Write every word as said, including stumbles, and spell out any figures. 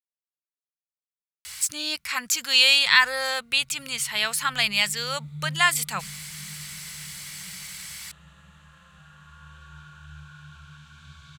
स्नि खान्थि गैयै आरो बे टीमनि सायाव सामलायनाया जोबोद लाजिथाव।